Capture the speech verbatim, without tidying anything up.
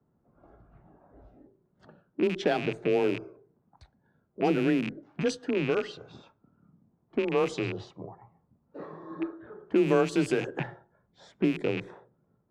Luke chapter four, I wanted to read just two verses. Two verses this morning. Two verses that speak of